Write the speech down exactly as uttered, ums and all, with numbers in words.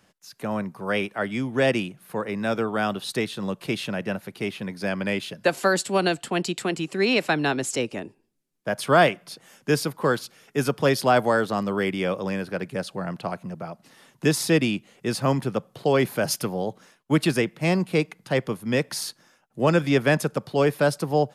It's going great. Are you ready for another round of station location identification examination? The first one of twenty twenty-three, if I'm not mistaken. That's right. This, of course, is a place Livewire's on the radio. Elena's got to guess where I'm talking about. This city is home to the Ploy Festival, which is a pancake type of mix. One of the events at the Ploy Festival